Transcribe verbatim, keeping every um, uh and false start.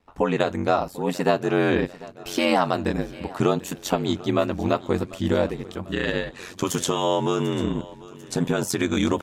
폴리라든가 소시다드를 피해야만 되는 뭐 그런 추첨이 있기만을 모나코에서 빌어야 되겠죠. 예, 조 추첨은 챔피언스리그 유로파